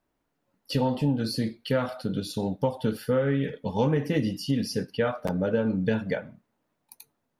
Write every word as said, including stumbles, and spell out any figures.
Tirant une de ces cartes de son portefeuille: — Remettez, dit-il, cette carte à madame Bergam.